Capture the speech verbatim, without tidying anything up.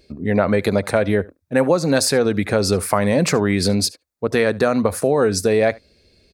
you're not making the cut here. And it wasn't necessarily because of financial reasons. What they had done before is they